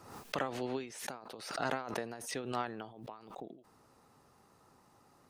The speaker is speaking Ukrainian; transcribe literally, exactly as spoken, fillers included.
Правовий статус Ради Національного банку України